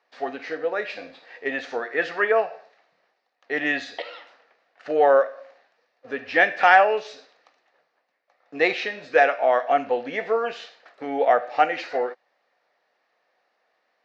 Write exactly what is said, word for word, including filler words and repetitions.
for the tribulations. It is for Israel. It is for the Gentiles, nations that are unbelievers, who are punished for